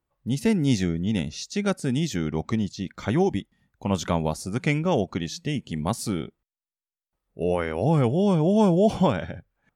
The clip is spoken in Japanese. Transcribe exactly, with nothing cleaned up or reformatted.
にせんにじゅうにねんしちがつにじゅうろくにち火曜日、この時間は鈴賢がお送りしていきます。おいおいおいおいおい。